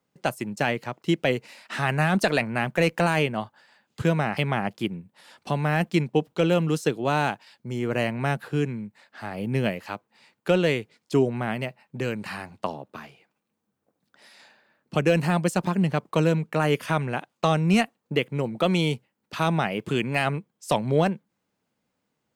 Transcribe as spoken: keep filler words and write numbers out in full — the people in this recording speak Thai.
ตัดสินใจครับที่ไปหาน้ำจากแหล่งน้ำใกล้ๆเนาะเพื่อมาให้ม้ากินพอม้ากินปุ๊บก็เริ่มรู้สึกว่ามีแรงมากขึ้นหายเหนื่อยครับก็เลยจูงม้าเนี่ยเดินทางต่อไปพอเดินทางไปสักพักหนึ่งครับก็เริ่มใกล้ค่ำแล้วตอนเนี้ยเด็กหนุ่มก็มีผ้าไหมผืนงามสองม้วน